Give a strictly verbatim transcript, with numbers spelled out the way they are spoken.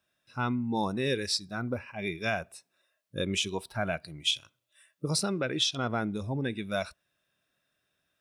هم مانع رسیدن به حقیقت میشه گفت تلقی میشن. میخواستم برای شنونده هامون اگه وقت